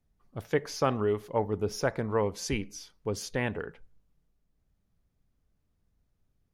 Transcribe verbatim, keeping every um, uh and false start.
A fixed sunroof over the second row of seats was standard.